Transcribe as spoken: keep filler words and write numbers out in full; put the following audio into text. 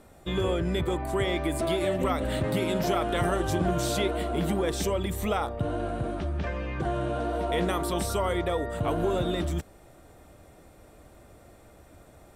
Little nigga Craig is getting rocked, getting dropped. I heard your new shit and you had surely flopped. And I'm so sorry though, I would lend you